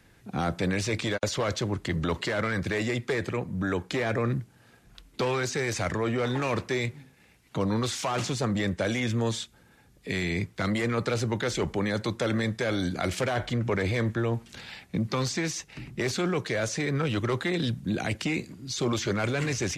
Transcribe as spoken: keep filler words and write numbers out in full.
a tenerse que ir a Soacha porque bloquearon, entre ella y Petro, bloquearon todo ese desarrollo al norte con unos falsos ambientalismos. Eh, también en otras épocas se oponía totalmente al, al fracking, por ejemplo. Entonces, eso es lo que hace, no, yo creo que el, hay que solucionar las necesidades.